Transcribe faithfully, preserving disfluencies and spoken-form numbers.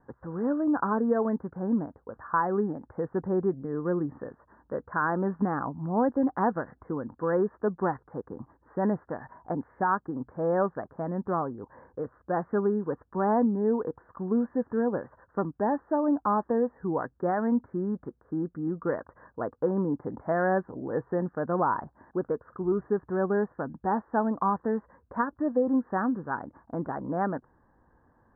thrilling audio entertainment with highly anticipated new releases. The time is now more than ever to embrace the breathtaking, sinister, and shocking tales that can enthrall you, especially with brand new exclusive thrillers from best-selling authors who are guaranteed to keep you gripped, like Amy Tintera's Listen for the Lie. With exclusive thrillers from best-selling authors, captivating sound design, and dynamic